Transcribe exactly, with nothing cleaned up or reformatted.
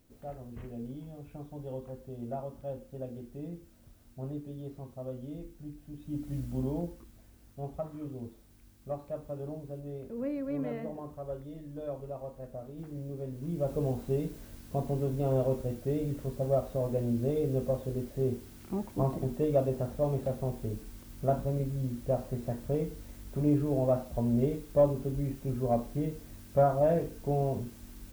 Dans le la ligne, chanson des retraités, la retraite c'est la gaieté, on est payé sans travailler, plus de soucis, plus de boulot, on fera le vieux os. Lorsqu'après de longues années, oui, oui, on mais... a durement travaillé, l'heure de la retraite arrive, une nouvelle vie va commencer. Quand on devient un retraité, il faut savoir s'organiser et ne pas se laisser encoûter, garder sa forme et sa santé. L'après-midi, car c'est sacré, tous les jours on va se promener, pas d'autobus, toujours à pied, paraît qu'on